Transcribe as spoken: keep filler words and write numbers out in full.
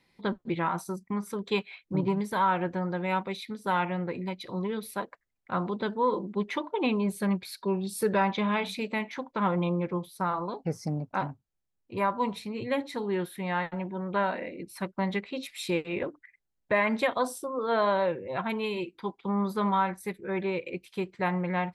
da bir rahatsızlık. Nasıl ki Hı hı. midemiz ağrıdığında veya başımız ağrındığında ilaç alıyorsak, ya bu da bu bu çok önemli, insanın psikolojisi bence her şeyden çok daha önemli, ruh sağlığı. Kesinlikle. Ya, ya bunun için de ilaç alıyorsun, yani bunda e, saklanacak hiçbir şey yok. Bence asıl e, hani toplumumuzda maalesef öyle etiketlenmeler